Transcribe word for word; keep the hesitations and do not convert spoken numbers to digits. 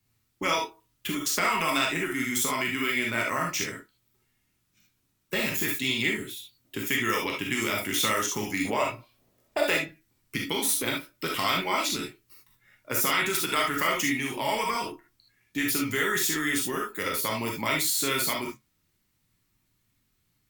Well, to expound on that interview you saw me doing in that armchair, they had fifteen years to figure out what to do after SARS-CoV one. I think people spent the time wisely. A scientist that Doctor Fauci knew all about did some very serious work, uh, some with mice, uh, some with